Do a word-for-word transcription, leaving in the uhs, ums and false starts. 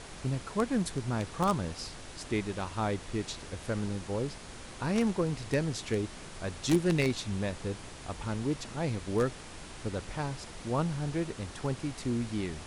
"In accordance with my promise," stated a high-pitched, effeminate voice, "I am going to demonstrate a juvenation method upon which I have worked for the past one hundred twenty-two years.